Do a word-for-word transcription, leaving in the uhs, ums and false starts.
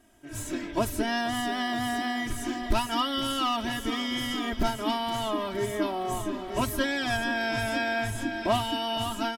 حسین پناه بی پناهی حسین